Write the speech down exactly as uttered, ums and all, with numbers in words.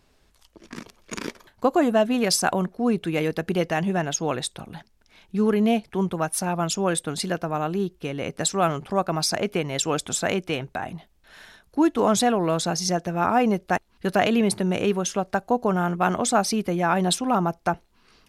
Koko jyvän viljassa on kuituja, joita pidetään hyvänä suolistolle. Juuri ne tuntuvat saavan suoliston sillä tavalla liikkeelle, että sulanut ruokamassa etenee suolistossa eteenpäin. Kuitu on selluloosaa sisältävää ainetta, jota elimistömme ei voi sulattaa kokonaan, vaan osa siitä jää aina sulamatta,